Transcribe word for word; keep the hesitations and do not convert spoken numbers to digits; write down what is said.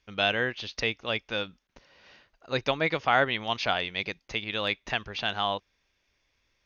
better. Just take like the like don't make a fire beam one shot. You make it take you to like ten percent health.